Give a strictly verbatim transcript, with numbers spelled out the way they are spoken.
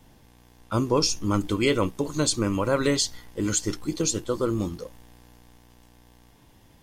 Ambos mantuvieron pugnas memorables en los circuitos de todo el mundo.